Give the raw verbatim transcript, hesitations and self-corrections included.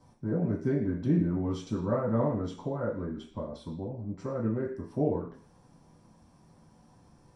The only thing to do was to ride on as quietly as possible and try to make the fort.